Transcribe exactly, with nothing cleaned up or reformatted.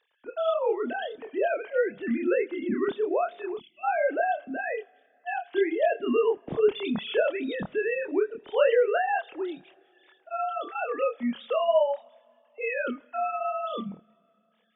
Hello, night. The outskirts of Lake at University of Washington was fired last night after he had a little pushing, shoving incident with a player last week. Um, I don't know if you saw him. Um,